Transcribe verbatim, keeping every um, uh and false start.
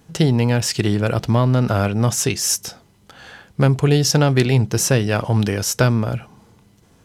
Tidningar skriver att mannen är nazist. Men poliserna vill inte säga om det stämmer.